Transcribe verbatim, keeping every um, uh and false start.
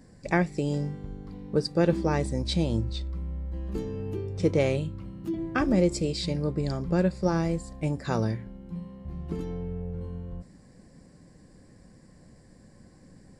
Our theme was butterflies and change. Today, our meditation will be on butterflies and color.